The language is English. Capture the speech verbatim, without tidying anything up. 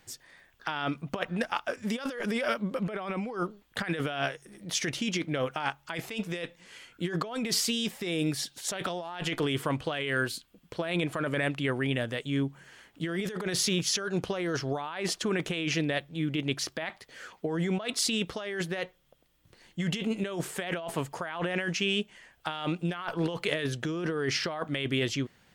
Um, but uh, the other, the uh, but on a more kind of a strategic note, uh, I think that you're going to see things psychologically from players playing in front of an empty arena that you, you're either going to see certain players rise to an occasion that you didn't expect, or you might see players that you didn't know fed off of crowd energy, um, not look as good or as sharp maybe as you